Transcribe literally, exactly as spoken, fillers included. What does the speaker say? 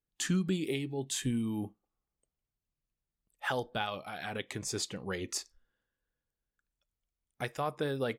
to be able to help out at a consistent rate, I thought that like